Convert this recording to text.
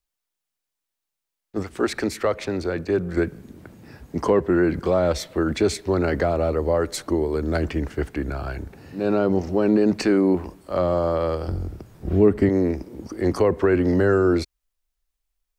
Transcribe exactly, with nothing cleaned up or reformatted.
The first constructions I did that incorporated glass were just when I got out of art school in nineteen fifty-nine. Then I went into uh, working, incorporating mirrors.